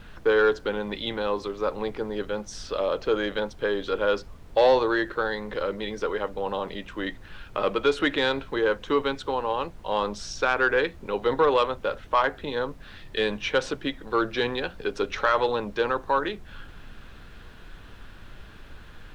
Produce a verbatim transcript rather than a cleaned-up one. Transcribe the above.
there. It's been in the emails. There's that link in the events uh, to the events page that has all the recurring uh, meetings that we have going on each week. Uh, but this weekend we have two events going on. On Saturday, November eleventh at five p m in Chesapeake, Virginia. It's a travel and dinner party.